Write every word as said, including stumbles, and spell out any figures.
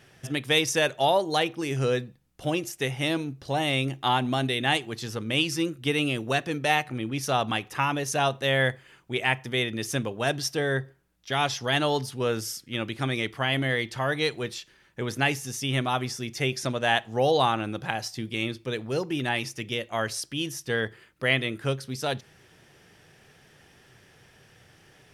As McVay said, all likelihood points to him playing on Monday night, which is amazing. Getting a weapon back. I mean, we saw Mike Thomas out there. We activated Nsimba Webster. Josh Reynolds was, you know, becoming a primary target, which it was nice to see him obviously take some of that role on in the past two games, but it will be nice to get our speedster, Brandon Cooks. We saw